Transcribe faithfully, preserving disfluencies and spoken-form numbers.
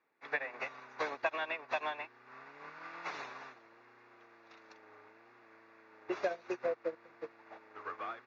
रहेंगे, कोई उतरना नहीं उतरना नहीं। ठीक है,